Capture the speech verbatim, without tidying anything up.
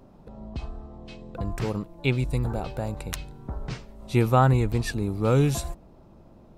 and taught him everything about banking. Giovanni eventually rose